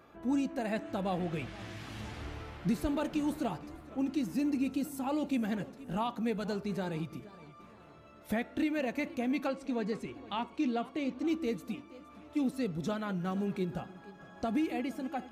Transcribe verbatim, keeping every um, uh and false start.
पूरी तरह तबाह हो गई। दिसंबर की उस रात उनकी जिंदगी की सालों की मेहनत राख में बदलती जा रही थी। फैक्ट्री में रखे केमिकल्स की वजह से आग की लपटें इतनी तेज थी कि उसे बुझाना नामुमकिन था। तभी एडिसन का